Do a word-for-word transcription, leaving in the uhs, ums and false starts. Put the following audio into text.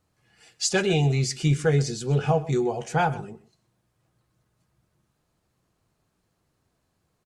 Studying these key phrases will help you while traveling.